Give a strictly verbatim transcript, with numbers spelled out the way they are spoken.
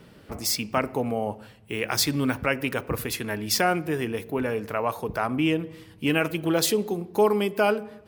participar como eh, haciendo unas prácticas profesionalizantes de la Escuela del Trabajo también, y en articulación con Cormetal